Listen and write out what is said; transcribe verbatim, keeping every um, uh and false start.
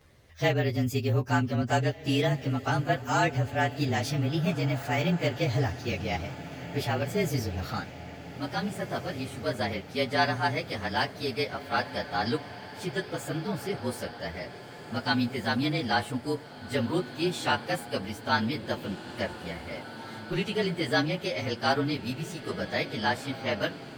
Khyber agency के हुकाम के मुताबिक तीरा के मकाम पर आठ अफराद की लाशें मिली हैं जिन्हें फायरिंग करके हलाक किया गया है। पेशावर से अजीजुल्लाह खान। मकामी सतह पर यह शुबा जाहिर किया जा रहा है कि हलाक किए गए अफराद का ताल्लुक शिद्दत पसंदों से हो सकता है। मकामी इंतजामिया ने लाशों को जमरूद के शाकस कब्रिस्तान में दफन कर दिया है। पॉलिटिकल इंतजामिया के अहलकारों ने बीबीसी को बताया कि लाशें खैबर